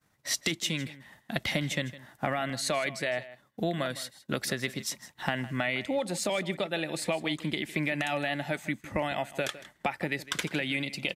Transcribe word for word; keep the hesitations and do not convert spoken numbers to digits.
stitching attention around the sides there. Almost looks as if it's handmade. Towards the side you've got the little slot where you can get your fingernail in and hopefully pry off the back of this particular unit to get